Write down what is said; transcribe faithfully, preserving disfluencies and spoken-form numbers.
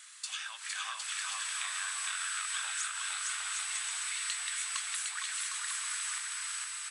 help you out. Hopefully, hopefully, hopefully, won't be too difficult for you.